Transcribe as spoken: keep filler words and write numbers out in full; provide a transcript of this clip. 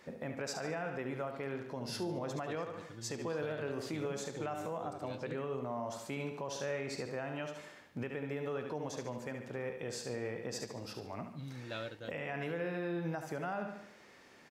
empresarial, debido a que el consumo es mayor, se puede ver reducido ese plazo hasta un periodo de unos cinco, seis, siete años, dependiendo de cómo se concentre ese, ese consumo, ¿no? La verdad. Eh, a nivel nacional,